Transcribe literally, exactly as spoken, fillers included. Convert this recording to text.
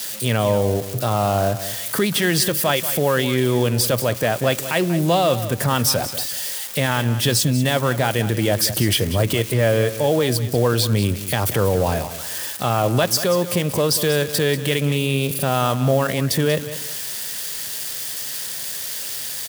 you know, uh, creatures to fight for you and stuff like that. Like, I love the concept and just never got into the execution. Like, it, it always bores me after a while. Uh, Let's Go came close to, to getting me uh, more into it.